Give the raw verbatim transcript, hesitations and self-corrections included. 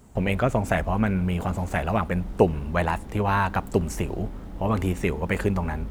ผมเองก็สงสัยเพราะมันมีความสงสัยระหว่างเป็นตุ่มไวรัสที่ว่ากับตุ่มสิวเพราะบางทีสิวก็ไปขึ้นตรงนั้น